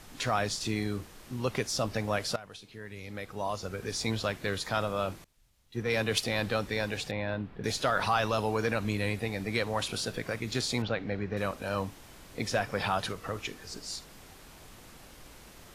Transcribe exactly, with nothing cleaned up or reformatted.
tries to look at something like cybersecurity and make laws of it, it seems like there's kind of a, do they understand, don't they understand? Do they start high level where they don't mean anything and they get more specific? Like, it just seems like maybe they don't know exactly how to approach it because it's